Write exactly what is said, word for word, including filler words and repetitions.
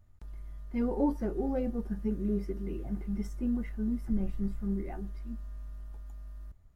They were also all able to think lucidly and could distinguish hallucinations from reality.